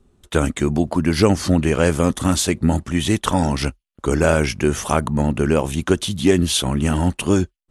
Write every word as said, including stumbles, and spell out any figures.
Putain que beaucoup de gens font des rêves intrinsèquement plus étranges, collage de fragments de leur vie quotidienne sans lien entre eux,